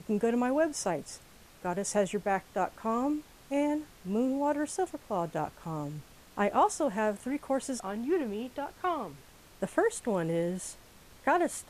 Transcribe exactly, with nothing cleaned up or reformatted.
You can go to my websites, goddess has your back dot com and moonwater silverclaw dot com. I also have three courses on udemy dot com. The first one is Goddess